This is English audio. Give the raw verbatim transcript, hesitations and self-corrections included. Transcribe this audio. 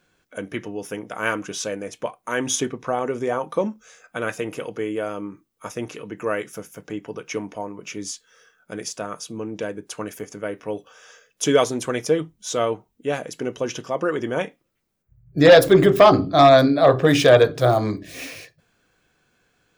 and people will think that I am just saying this, but I'm super proud of the outcome, and I think it'll be um, I think it'll be great for, for people that jump on, which is, and it starts Monday, the twenty-fifth of April, two thousand twenty-two. So yeah, it's been a pleasure to collaborate with you, mate. Yeah, it's been good fun, uh, and I appreciate it. Um,